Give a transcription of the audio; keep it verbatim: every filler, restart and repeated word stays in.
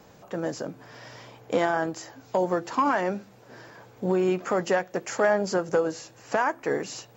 optimism. And over time, we project the trends of those factors